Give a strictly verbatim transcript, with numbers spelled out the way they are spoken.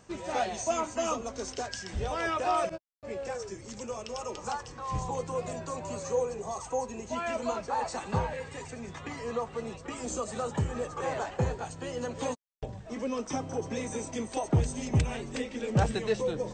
Yeah, you see, freeze up like a statue. Yeah, I'm down. Gas to, even though I know I don't have to. These four door them donkeys rolling, hearts folding, they keep giving man better chat. No text when he's beating off, when he's beating shots, he loves doing it bareback, bareback, spitting them close. Even on tap, put blazing skin fuck, boy screaming, I ain't taking them. That's the distance.